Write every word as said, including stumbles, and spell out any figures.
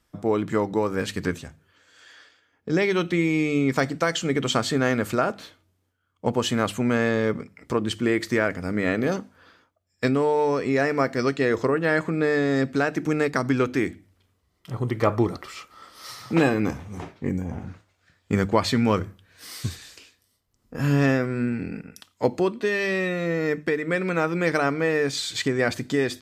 πολύ πιο ογκώδες και τέτοια. Λέγεται ότι θα κοιτάξουν και το σασί να είναι flat, όπως είναι ας πούμε Pro Display εξ ντι αρ κατά μία έννοια, ενώ οι iMac εδώ και χρόνια έχουν πλάτη που είναι καμπυλωτή. Έχουν την καμπούρα τους. Ναι, ναι, ναι. Είναι, είναι κουασιμόδι. ε, οπότε περιμένουμε να δούμε γραμμές σχεδιαστικές